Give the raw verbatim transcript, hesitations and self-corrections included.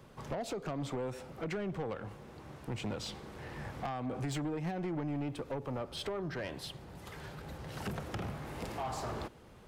It also comes with a drain puller. Mention this. Um, these are really handy when you need to open up storm drains. Awesome.